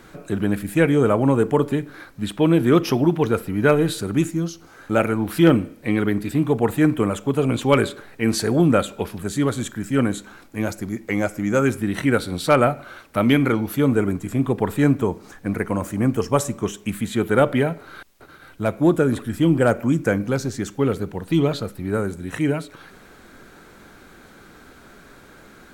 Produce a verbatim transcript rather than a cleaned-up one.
El beneficiario del abono deporte dispone de ocho grupos de actividades, servicios, la reducción en el veinticinco por ciento en las cuotas mensuales en segundas o sucesivas inscripciones en, activi- en actividades dirigidas en sala, también reducción del veinticinco por ciento en reconocimientos básicos y fisioterapia, la cuota de inscripción gratuita en clases y escuelas deportivas, actividades dirigidas,